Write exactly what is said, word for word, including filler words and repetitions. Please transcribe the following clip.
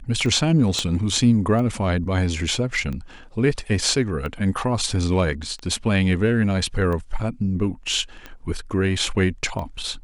Mister Samuelson, who seemed gratified by his reception, lit a cigarette and crossed his legs, displaying a very nice pair of patent boots with grey suede tops.